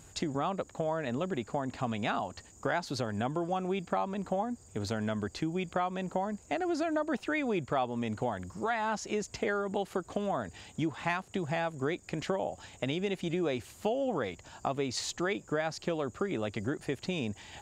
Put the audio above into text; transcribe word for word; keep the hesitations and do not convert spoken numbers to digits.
to Roundup corn and Liberty corn coming out, grass was our number one weed problem in corn, it was our number two weed problem in corn, and it was our number three weed problem in corn. Grass is terrible for corn. You have to have great control. And even if you do a full rate of a straight grass killer pre, like a Group fifteen,